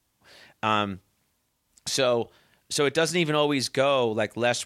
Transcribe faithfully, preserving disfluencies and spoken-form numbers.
Um, so so it doesn't even always go like less